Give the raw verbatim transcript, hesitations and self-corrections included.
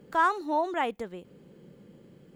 Come home right away.